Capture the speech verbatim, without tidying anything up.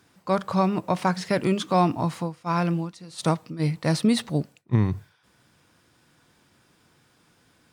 godt komme og faktisk have et ønske om at få far eller mor til at stoppe med deres misbrug. Mm.